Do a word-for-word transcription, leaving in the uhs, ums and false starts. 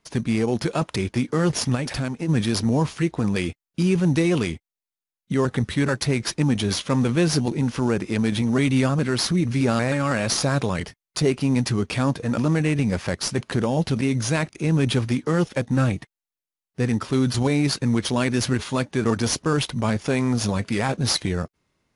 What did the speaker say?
to be able to update the Earth's nighttime images more frequently, even daily. Your computer takes images from the Visible Infrared Imaging Radiometer Suite VIRS satellite, taking into account and eliminating effects that could alter the exact image of the Earth at night. That includes ways in which light is reflected or dispersed by things like the atmosphere.